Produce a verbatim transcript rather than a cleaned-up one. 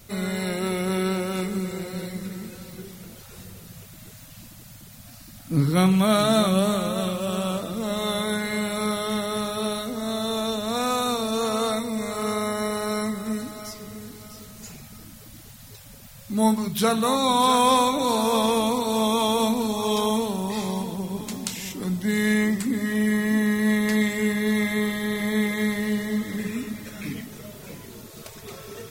غمات مبتلا شدی